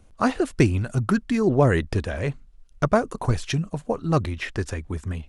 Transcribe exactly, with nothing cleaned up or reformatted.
I have been a good deal worried today about the question of what luggage to take with me.